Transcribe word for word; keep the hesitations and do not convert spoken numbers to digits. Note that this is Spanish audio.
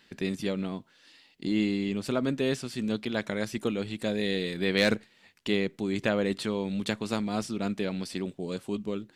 competencia o no. Y no solamente eso, sino que la carga psicológica de, de ver que pudiste haber hecho muchas cosas más durante, vamos a decir, un juego de fútbol.